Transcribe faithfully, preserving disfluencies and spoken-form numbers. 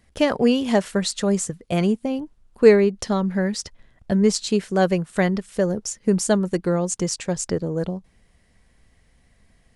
"Can't we have first choice of anything?" queried Tom Hurst, a mischief-loving friend of Philip's, whom some of the girls distrusted a little.